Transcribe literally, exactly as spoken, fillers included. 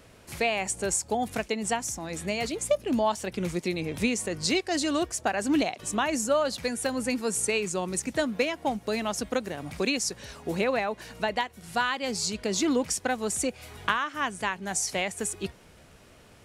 Festas, confraternizações, né? E a gente sempre mostra aqui no Vitrine Revista dicas de looks para as mulheres. Mas hoje pensamos em vocês, homens, que também acompanham o nosso programa. Por isso, o Reuel vai dar várias dicas de looks para você arrasar nas festas e